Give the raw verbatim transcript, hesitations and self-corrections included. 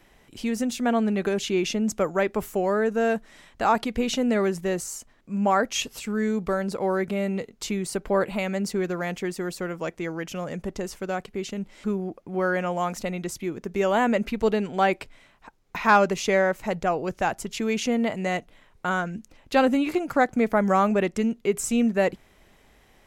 He was instrumental in the negotiations, but right before the, the occupation, there was this march through Burns, Oregon to support Hammonds, who are the ranchers who were sort of like the original impetus for the occupation, who were in a long-standing dispute with the B L M, and people didn't like how the sheriff had dealt with that situation, and that, um, Jonathan, you can correct me if I'm wrong, but it didn't, it seemed that